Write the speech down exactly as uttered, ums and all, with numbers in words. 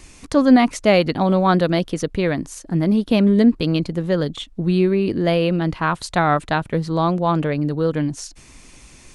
Till the next day did Onawandah make his appearance, and then he came limping into the village, weary, lame, and half-starved after his long wandering in the wilderness.